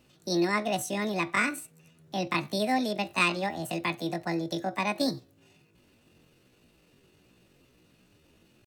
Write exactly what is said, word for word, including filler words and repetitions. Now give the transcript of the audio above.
y no agresión y la paz, el Partido Libertario es el partido político para ti.